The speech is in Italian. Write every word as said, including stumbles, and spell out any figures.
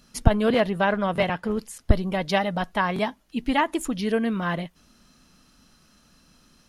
Quando gli spagnoli arrivarono a Veracruz per ingaggiare battaglia, i pirati fuggirono in mare.